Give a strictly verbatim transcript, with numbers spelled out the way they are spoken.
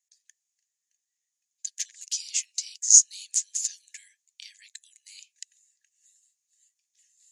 The publication takes its name from founder Eric Owney.